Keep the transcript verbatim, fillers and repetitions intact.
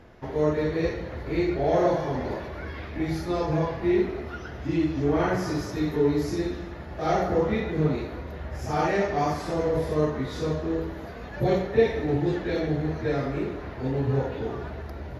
শংকৰদেৱে এই বৰ অসমত কৃষ্ণ ভক্তিৰ যি জোৱাৰ সৃষ্টি কৰিছিল তাৰ প্ৰতিধ্বনি চাৰে পাঁচশ বছৰ পিছতো প্ৰত্যেক মুহূৰ্তে মুহূৰ্তে আমি অনুভৱ কৰোঁ।